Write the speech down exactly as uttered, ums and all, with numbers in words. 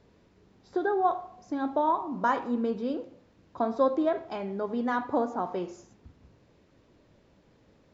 Student Walk Singapore Bioimaging Consortium and Novena Post Office